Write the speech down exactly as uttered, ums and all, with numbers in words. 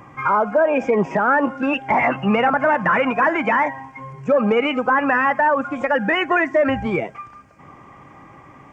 अगर इस इंसान की मेरा मतलब दाढ़ी निकाल दी जाए, जो मेरी दुकान में आया था उसकी शक्ल बिल्कुल इससे मिलती है।